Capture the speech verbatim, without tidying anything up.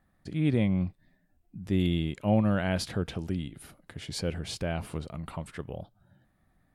eating, the owner asked her to leave because she said her staff was uncomfortable.